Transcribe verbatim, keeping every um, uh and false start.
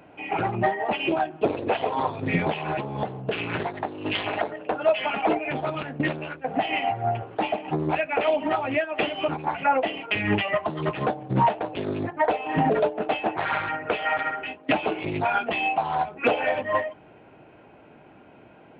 Ahí agarramos una ballena con esto, claro.